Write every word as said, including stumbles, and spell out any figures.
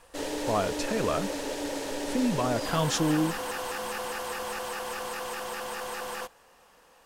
by a tailor, fee by a council,